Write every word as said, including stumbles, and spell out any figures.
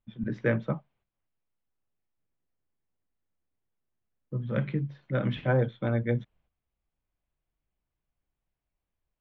في الإسلام صح؟ طب متأكد؟ لا مش عارف أنا جاي.